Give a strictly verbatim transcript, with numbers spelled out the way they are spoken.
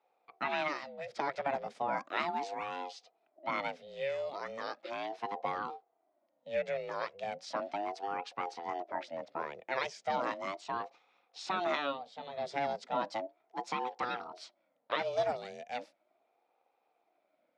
Remember, we've talked about it before. I was raised that if you are not paying for the bill, you do not get something that's more expensive than the person that's buying it. And I still have that, so if somehow someone goes, hey, let's go out to, let's say, McDonald's. I literally, if